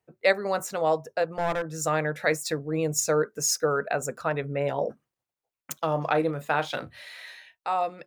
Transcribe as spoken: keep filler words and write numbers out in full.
every once in a while, a modern designer tries to reinsert the skirt as a kind of male um, item of fashion. Um,